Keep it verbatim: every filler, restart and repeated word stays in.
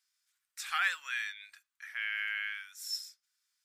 Thailand has